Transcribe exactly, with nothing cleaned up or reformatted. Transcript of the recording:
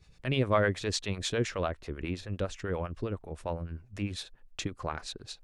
Any of our existing social activities, industrial and political, fall in these two classes.